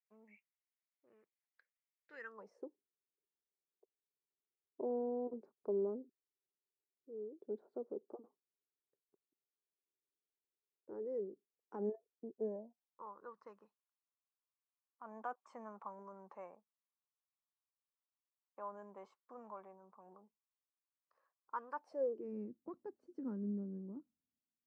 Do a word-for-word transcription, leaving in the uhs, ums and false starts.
음 네. 음. 또 이런 거 있어? 어 잠깐만. 음 좀 찾아볼까? 나는 안 네. 어 너부터 얘기해. 안 닫히는 방문 대 여는데 십 분 걸리는 방문. 안 닫히는 게 꽉 닫히지가 않는다는 거야?